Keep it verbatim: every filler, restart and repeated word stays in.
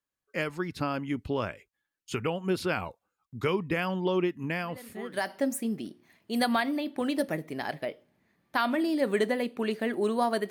every time you play. So don't miss out. Go download it now. ரத்தம் சிந்தி இந்த மண்ணை புனிதப்படுத்தினார்கள். தமிழீழ விடுதலை புலிகள் உருவாவது